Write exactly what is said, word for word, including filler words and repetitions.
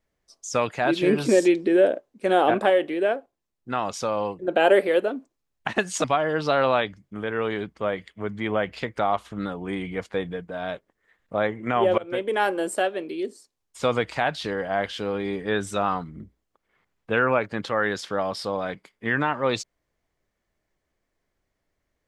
So catchers, Can I do that? Can an yeah, umpire do that? no, so Can the batter hear them? umpires are like literally like would be like kicked off from the league if they did that. Like no, Yeah, but but the, maybe not in the seventies. so the catcher actually is um they're like notorious for also like you're not really